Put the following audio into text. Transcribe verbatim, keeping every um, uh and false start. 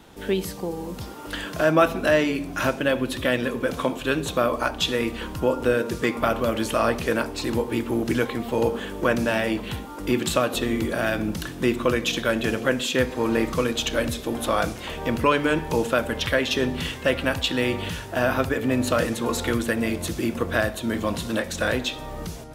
preschool? Um, I think they have been able to gain a little bit of confidence about actually what the, the big bad world is like, and actually what people will be looking for when they either decide to um, leave college to go and do an apprenticeship, or leave college to go into full-time employment or further education. They can actually uh, have a bit of an insight into what skills they need to be prepared to move on to the next stage.